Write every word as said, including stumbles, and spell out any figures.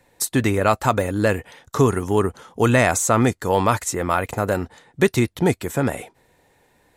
Studera tabeller, kurvor och läsa mycket om aktiemarknaden betytt mycket för mig.